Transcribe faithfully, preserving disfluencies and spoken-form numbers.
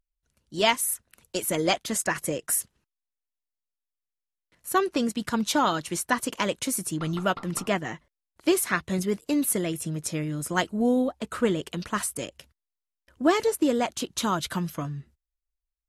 Yes, it's electrostatics. Some things become charged with static electricity when you rub them together. This happens with insulating materials like wool, acrylic and plastic. Where does the electric charge come from?